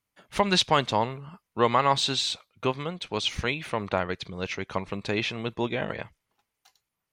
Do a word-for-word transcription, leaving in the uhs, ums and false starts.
From this point on, Romanos's government was free from direct military confrontation with Bulgaria.